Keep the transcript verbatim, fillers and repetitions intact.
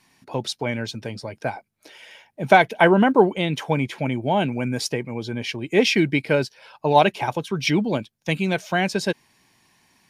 Pope splainers and things like that. In fact, I remember in twenty twenty-one when this statement was initially issued, because a lot of Catholics were jubilant, thinking that Francis had